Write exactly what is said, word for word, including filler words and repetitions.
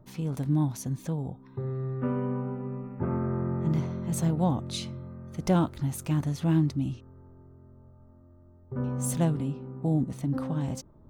field of moss and thaw. And as I watch, the darkness gathers round me, slowly, warmth and quiet